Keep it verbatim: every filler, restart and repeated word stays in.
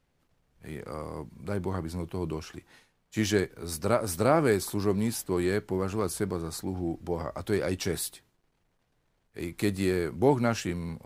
Hej, daj Boh, aby sme do toho došli. Čiže zdra, zdravé služobníctvo je považovať seba za sluhu Boha. A to je aj česť. Hej, keď je Boh našim